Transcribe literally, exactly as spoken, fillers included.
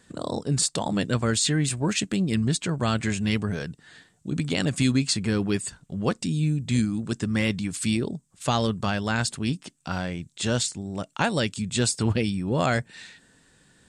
final installment of our series, Worshipping in Mister Rogers' Neighborhood. We began a few weeks ago with What Do You Do with the Mad You Feel? Followed by last week, I just li- I like you just the way you are.